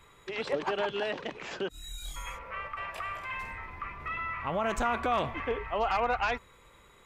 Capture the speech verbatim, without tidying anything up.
I want a taco. I want, I want a ice.